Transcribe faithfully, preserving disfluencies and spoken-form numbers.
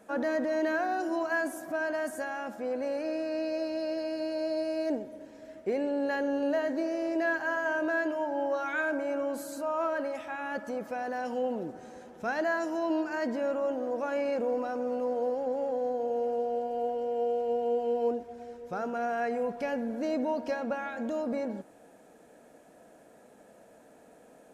رددناه أسفل سافلين إلا الذين آمنوا وعملوا الصالحات فلهم فلهم أجر غير ممنون فما يكذبك بعد بالدين